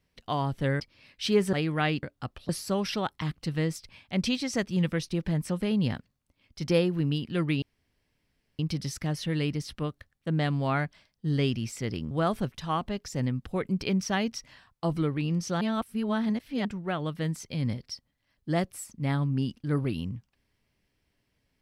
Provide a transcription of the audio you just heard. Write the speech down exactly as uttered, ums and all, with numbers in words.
author. She is a playwright, a social activist, and teaches at the University of Pennsylvania. Today, we meet Lorene to discuss her latest book, the memoir, Lady Sitting. Wealth of topics and important insights of Lorene's life and relevance in it. Let's now meet Lorene.